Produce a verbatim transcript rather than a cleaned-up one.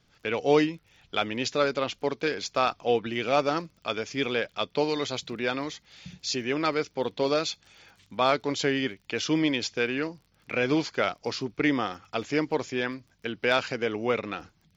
Pero hoy la ministra de Transporte está obligada a decirle a todos los asturianos si de una vez por todas va a conseguir que su ministerio reduzca o suprima al cien por ciento el peaje del Huerna.